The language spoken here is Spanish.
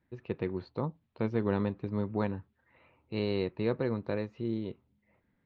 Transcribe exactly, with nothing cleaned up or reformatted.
Es que te gustó, entonces seguramente es muy buena. Eh, te iba a preguntar es si